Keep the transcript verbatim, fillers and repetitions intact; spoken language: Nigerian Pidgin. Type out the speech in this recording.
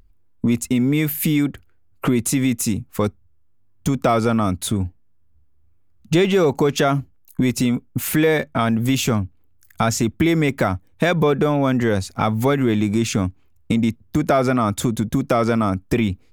with im midfield creativity for two thousand two. J J Okocha, with im flair and vision as a playmaker, helped Bolton Wanderers avoid relegation in the two thousand two to two thousand three